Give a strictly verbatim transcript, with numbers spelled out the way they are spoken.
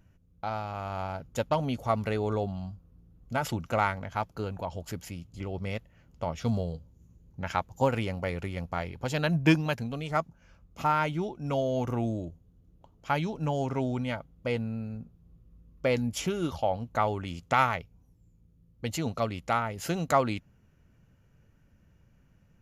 จะต้องมีความเร็วลมณศูนย์กลางนะครับเกินกว่าหกสิบสี่กิโลเมตรต่อชั่วโมงนะครับก็เรียงไปเรียงไปเพราะฉะนั้นดึงมาถึงตรงนี้ครับพายุโนรูพายุโนรูเนี่ยเป็นเป็นชื่อของเกาหลีใต้เป็นชื่อของเกาหลีใต้ซึ่งเกาหลี